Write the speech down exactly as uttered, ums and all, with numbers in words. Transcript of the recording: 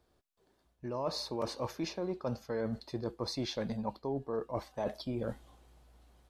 Laws was officially confirmed to the position in October of that year.